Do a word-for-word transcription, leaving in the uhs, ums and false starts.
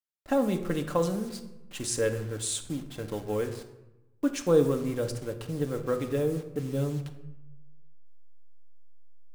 "Tell me, pretty cousins," she said in her sweet, gentle voice, "which way will lead us to the kingdom of Ruggedo, the gnome